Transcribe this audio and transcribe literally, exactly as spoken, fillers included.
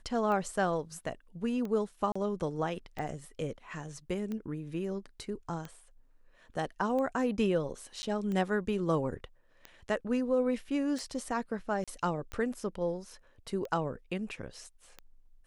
tell ourselves that we will follow the light as it has been revealed to us, that our ideals shall never be lowered, that we will refuse to sacrifice our principles to our interests.